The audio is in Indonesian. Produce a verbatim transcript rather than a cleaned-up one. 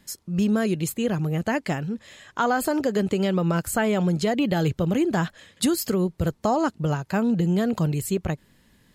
Bima Yudhistira mengatakan, alasan kegentingan memaksa yang menjadi dalih pemerintah justru bertolak belakang dengan kondisi perekonomian.